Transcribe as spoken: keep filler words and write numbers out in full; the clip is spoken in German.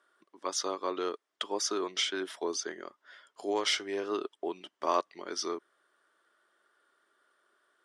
Wasserralle, Drossel- und Schilfrohrsänger, Rohrschwärl und Bartmeise.